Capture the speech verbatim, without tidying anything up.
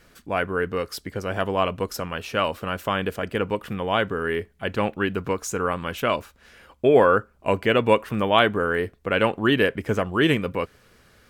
library books because I have a lot of books on my shelf, and I find if I get a book from the library, I don't read the books that are on my shelf. Or I'll get a book from the library, but I don't read it because I'm reading the book.